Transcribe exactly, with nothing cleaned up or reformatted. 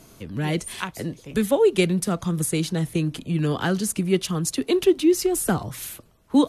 right? Yes, absolutely. And before we get into our conversation, I think, you know, I'll just give you a chance to introduce yourself. Who